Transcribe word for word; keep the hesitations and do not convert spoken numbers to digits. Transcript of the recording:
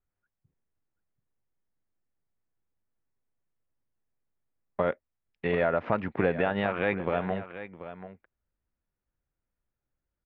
Ouais. Et à la fin, du coup, la dernière règle vraiment